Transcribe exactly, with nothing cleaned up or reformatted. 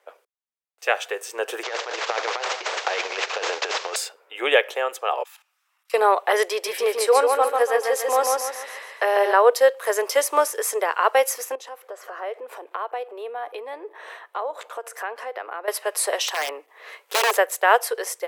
Tja, stellt sich natürlich erstmal die Frage, was ist eigentlich Präsentismus? Julia, klär uns mal auf. Genau, also die Definition von Präsentismus äh, lautet, Präsentismus ist in der Arbeitswissenschaft das Verhalten von ArbeitnehmerInnen, auch trotz Krankheit am Arbeitsplatz zu erscheinen. Im Gegensatz dazu ist der